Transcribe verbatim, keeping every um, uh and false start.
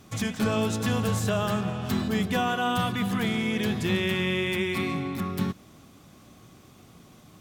Too close to the sun, we gotta be free today.